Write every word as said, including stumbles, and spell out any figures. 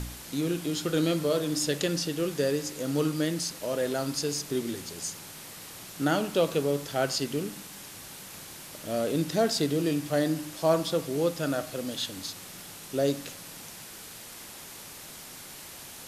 You, will, you should remember in second schedule there is emoluments or allowances privileges. Now we'll talk about third schedule. Uh, in third schedule you'll find forms of oath and affirmations like